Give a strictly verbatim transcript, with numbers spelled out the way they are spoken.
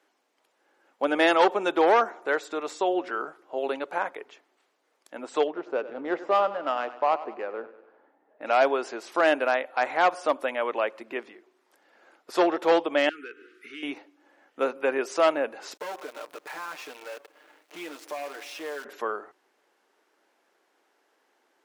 When the man opened the door, there stood a soldier holding a package. And the soldier said to him, "Your son and I fought together, and I was his friend, and I, I have something I would like to give you." The soldier told the man that he, that, that his son had spoken of the passion that he and his father shared for